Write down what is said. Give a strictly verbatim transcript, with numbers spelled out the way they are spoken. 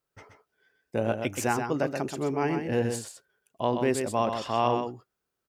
The example that comes to my mind is always about how